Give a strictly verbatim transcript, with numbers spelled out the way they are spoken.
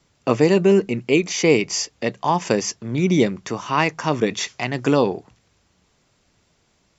Available in eight shades, it offers medium to high coverage and a glow.